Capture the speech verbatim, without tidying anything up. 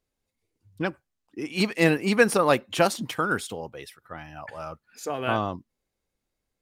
Yep. Even and even so, like Justin Turner stole a base for crying out loud. I saw that. Um,